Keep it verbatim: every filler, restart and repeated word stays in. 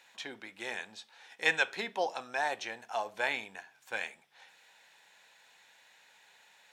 two begins, and the people imagine a vain thing.